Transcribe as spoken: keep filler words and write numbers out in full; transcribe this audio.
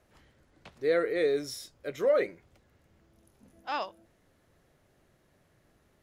there is a drawing. Oh.